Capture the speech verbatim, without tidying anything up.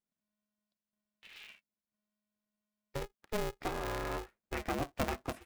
僕がなんかもっと抱っこ